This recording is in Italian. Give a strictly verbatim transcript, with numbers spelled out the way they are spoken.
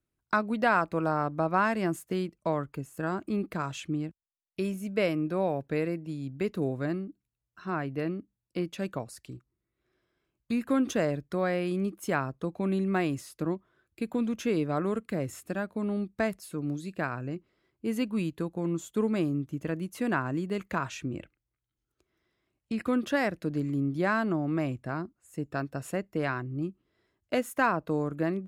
Ha guidato la Bavarian State Orchestra in Kashmir, esibendo opere di Beethoven, Haydn e Tchaikovsky. Il concerto è iniziato con il maestro che conduceva l'orchestra con un pezzo musicale eseguito con strumenti tradizionali del Kashmir. Il concerto dell'indiano Mehta, settantasette anni, è stato organizzato